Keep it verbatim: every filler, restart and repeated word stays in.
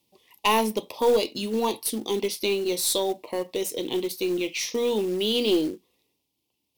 As the poet, you want to understand your soul purpose and understand your true meaning